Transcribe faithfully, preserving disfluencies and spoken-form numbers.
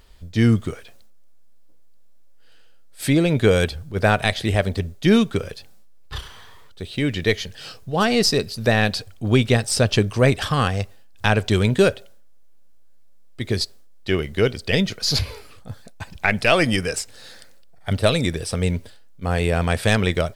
do good. Feeling good without actually having to do good, it's a huge addiction. Why is it that we get such a great high out of doing good? Because doing good is dangerous. I'm telling you this. I'm telling you this. I mean, my uh, my family got